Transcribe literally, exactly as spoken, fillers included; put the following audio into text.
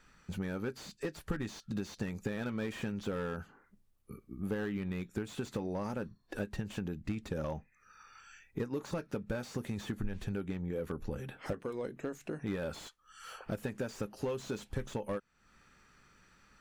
me of. It's it's pretty distinct. The animations are very unique. There's just a lot of attention to detail. It looks like the best-looking Super Nintendo game you ever played. Hyper Light Drifter? Yes. I think that's the closest pixel art